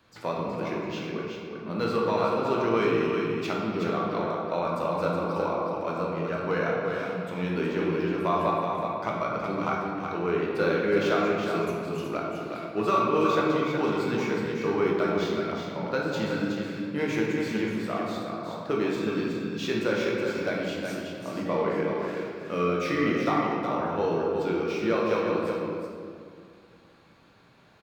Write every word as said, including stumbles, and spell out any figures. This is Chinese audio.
发动这些行为行为。那那时候包含那时候就会强度就相当高了，包含早上站门口啊，包含这种演讲会啊，中间的一些文学发放发放看板的铺排，都会在六月下旬时候组织出来。我知道很多乡亲或者是选民都会担心啊，但是其实其实因为选举是一件复杂的事啊，特别是现在选的是单一席次啊，立法委员，呃，区域也大，然后这个需要调调调。